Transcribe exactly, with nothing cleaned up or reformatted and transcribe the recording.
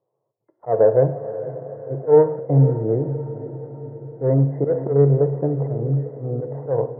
However, the old energy during fearfully listen things in the thought.